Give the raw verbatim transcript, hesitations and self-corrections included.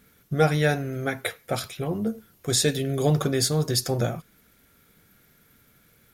Marian McPartland possède une grande connaissance des standards.